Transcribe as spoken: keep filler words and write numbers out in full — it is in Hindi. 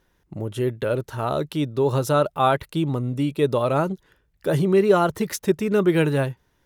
मुझे डर था कि दो हजार आठ की मंदी के दौरान कहीं मेरी आर्थिक स्थिति न बिगड़ जाए।